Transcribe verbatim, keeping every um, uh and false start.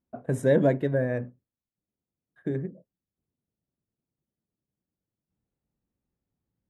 سايبها كده يعني.